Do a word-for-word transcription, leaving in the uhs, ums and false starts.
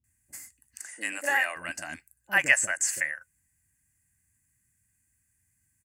in the three-hour runtime. I guess that's fair.